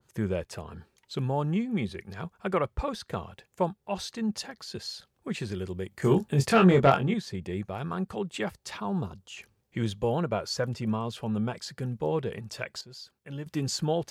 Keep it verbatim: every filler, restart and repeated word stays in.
through their time. Some more new music now. I got a postcard from Austin, Texas, which is a little bit cool. And it's telling me about a new C D by a man called Jeff Talmadge. He was born about seventy miles from the Mexican border in Texas and lived in small